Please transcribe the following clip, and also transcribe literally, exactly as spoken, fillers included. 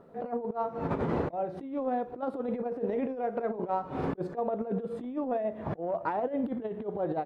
Attract होगा और सी you है प्लस होने की वजह से नेगेटिव अट्रैक्ट होगा। तो इसका मतलब जो सी यू है वो आयरन की प्लेट के ऊपर जाकर